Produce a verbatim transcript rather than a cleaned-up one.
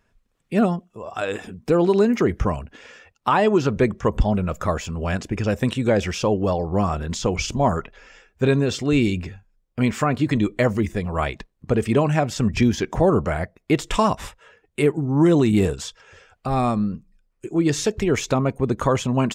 you know, they're a little injury prone. I was a big proponent of Carson Wentz because I think you guys are so well run and so smart that in this league, I mean, Frank, you can do everything right. But if you don't have some juice at quarterback, it's tough. It really is. Um, were you sick to your stomach with the Carson Wentz